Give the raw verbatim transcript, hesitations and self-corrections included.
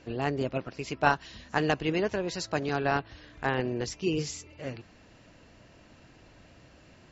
Finlàndia per participar en la primera travessa espanyola en esquís.